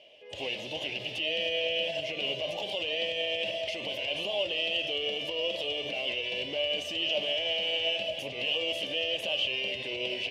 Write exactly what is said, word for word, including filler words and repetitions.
Pouvez-vous donc j'ai pitié, je ne veux pas vous contrôler, je préférerais vous enrôler de votre plein gré, mais si jamais vous deviez refuser, sachez que j'ai